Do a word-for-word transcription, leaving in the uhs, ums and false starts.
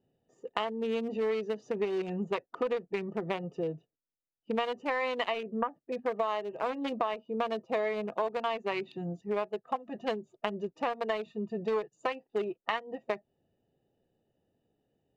and the injuries of civilians that could have been prevented. Humanitarian aid must be provided only by humanitarian organizations who have the competence and determination to do it safely and effectively.